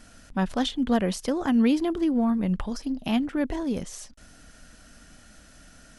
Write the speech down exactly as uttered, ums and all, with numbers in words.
My flesh and blood are still unreasonably warm and pulsing and rebellious.